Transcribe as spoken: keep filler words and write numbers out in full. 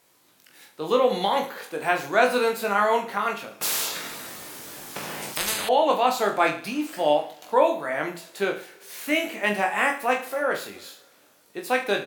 The little monk that has residence in our own conscience. All of us are by default programmed to think and to act like Pharisees. It's like the